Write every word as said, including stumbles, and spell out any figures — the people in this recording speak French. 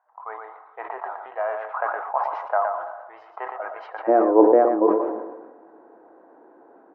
Quay était un village près de Francistown, visité par le missionnaire Robert Moffat.